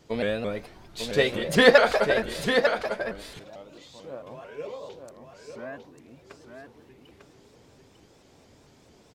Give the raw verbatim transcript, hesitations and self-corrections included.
Man, like, just take it. Take it. So, sadly, sadly.